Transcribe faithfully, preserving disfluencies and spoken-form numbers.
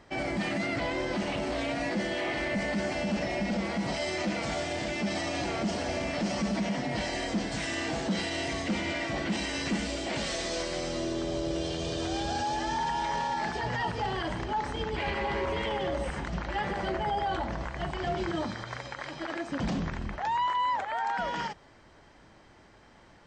Hasta la próxima.